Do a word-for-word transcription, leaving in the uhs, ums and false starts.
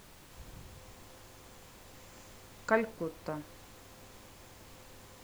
калькутта